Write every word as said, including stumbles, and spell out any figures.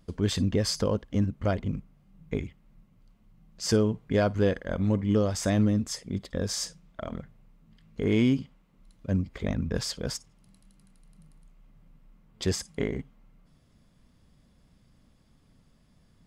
the person gets stored in writing A. So we have the uh, modular assignment, which is um, A. Let me clean this first. Just A.